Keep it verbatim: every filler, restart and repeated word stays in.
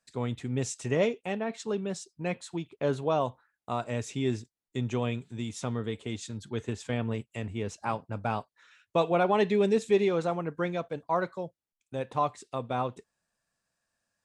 going to miss today and actually miss next week as well, uh, as he is enjoying the summer vacations with his family and he is out and about. But what I want to do in this video is I want to bring up an article that talks about